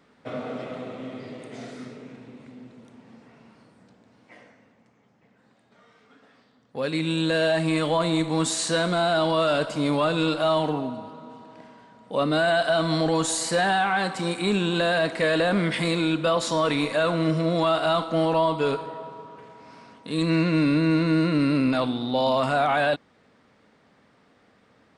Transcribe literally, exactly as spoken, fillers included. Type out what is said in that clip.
وَلِلَّهِ غَيْبُ السَّمَاوَاتِ وَالْأَرْضِ وَمَا أَمْرُ السَّاعَةِ إِلَّا كَلَمْحِ الْبَصَرِ أَوْ هُوَ أَقْرَبُ إِنَّ اللَّهَ عَلِيمٌ